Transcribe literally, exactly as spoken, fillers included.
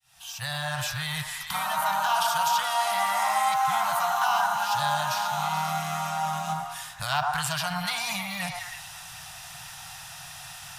Cherchez, qu'une femme a cherché, qu'une femme a cherché. Après sa Janine.